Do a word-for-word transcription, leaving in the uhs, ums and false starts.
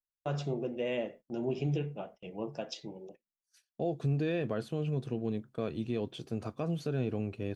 원가층은 근데 너무 힘들 것 같아요. 원가층은. 어, 근데 말씀하신 거 들어보니까 이게 어쨌든 닭가슴살이나 이런 게